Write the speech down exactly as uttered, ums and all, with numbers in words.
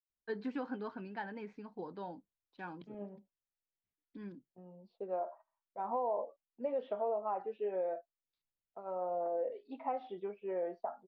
呃，就是有很多很敏感的内心活动这样子。嗯嗯嗯，是的。然后那个时候的话，就是呃，一开始就是想